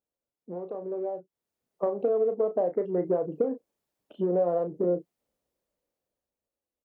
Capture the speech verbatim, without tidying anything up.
वो तो हम लोग यार हम तो मतलब पूरा पैकेट लेके आते थे कि ना आराम से